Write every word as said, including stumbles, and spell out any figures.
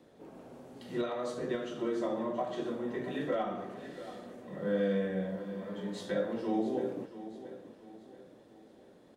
E lá nós perdemos de dois a um, uma partida muito equilibrada. É, a gente espera um jogo